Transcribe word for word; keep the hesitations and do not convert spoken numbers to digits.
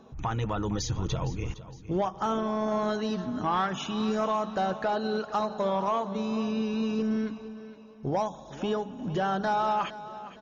पाने वालों में से हो जाओगे। वअंज़िर आशीरतकल अक़रबीन वख़्फ़िज़ जनाह